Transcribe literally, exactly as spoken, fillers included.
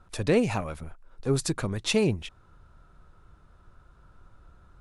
Today, however, there was to come a change.